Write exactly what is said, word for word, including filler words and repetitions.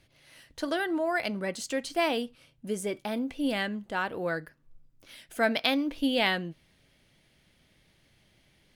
To learn more and register today, visit n p m dot org. From N P M,